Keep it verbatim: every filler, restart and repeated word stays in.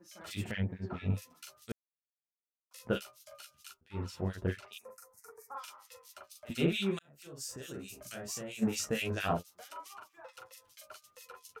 She's drinking something. The four thirteen. Maybe you might feel silly by saying these things out.